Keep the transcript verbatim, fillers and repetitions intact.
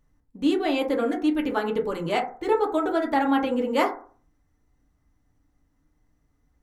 தீபம் ஏத்தணும்னு தீப்பெட்டி வாங்கிட்டு போறீங்க, திரும்ப கொண்டு வந்து தர மாட்டேங்கிறீங்க.